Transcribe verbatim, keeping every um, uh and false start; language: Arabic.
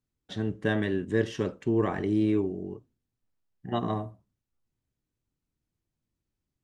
عشان تعمل فيرتشوال تور عليه و... اه اه